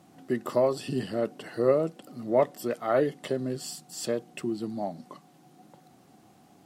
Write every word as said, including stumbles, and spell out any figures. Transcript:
because he had heard what the alchemist said to the monk.